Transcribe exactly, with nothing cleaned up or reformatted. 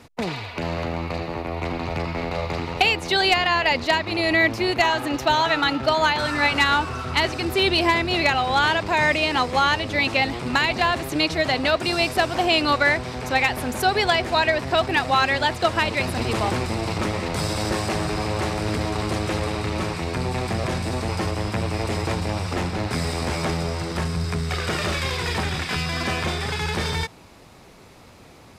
Hey, it's Juliet out at Joppy Nooner two thousand twelve. I'm on Gull Island right now. As you can see behind me, we got a lot of partying, a lot of drinking. My job is to make sure that nobody wakes up with a hangover. So I got some Sobe Life water with coconut water. Let's go hydrate some people.